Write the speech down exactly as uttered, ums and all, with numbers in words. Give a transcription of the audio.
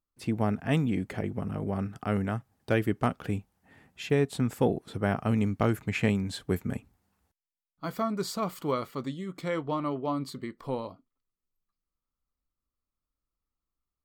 T one and U K one oh one owner David Buckley shared some thoughts about owning both machines with me. I found the software for the U K one oh one to be poor.